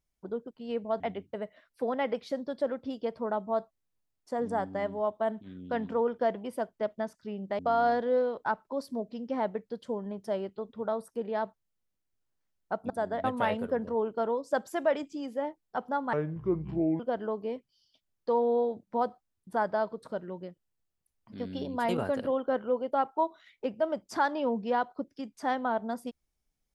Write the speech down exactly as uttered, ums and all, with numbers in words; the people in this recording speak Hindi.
दो, क्योंकि ये बहुत एडिक्टिव है। फोन एडिक्शन तो चलो ठीक है, थोड़ा बहुत चल जाता है, वो अपन कंट्रोल कर भी सकते हैं अपना स्क्रीन टाइम, पर आपको स्मोकिंग की हैबिट तो छोड़नी चाहिए। तो थोड़ा उसके लिए आप अपना ज्यादा माइंड कंट्रोल करो। सबसे बड़ी चीज है अपना माइंड कंट्रोल कर लोगे तो बहुत ज्यादा कुछ कर लोगे, क्योंकि माइंड कंट्रोल कर लोगे तो आपको एकदम इच्छा नहीं होगी, आप खुद की इच्छाएं मारना सीख